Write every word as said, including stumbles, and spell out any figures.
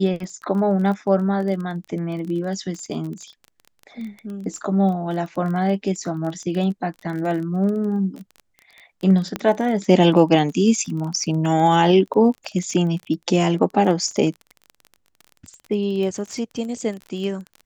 y es como una forma de mantener viva su esencia. Ujú. Es como la forma de que su amor siga impactando al mundo. Y no se trata de ser algo grandísimo, sino algo que signifique algo para usted. Sí, eso sí tiene sentido.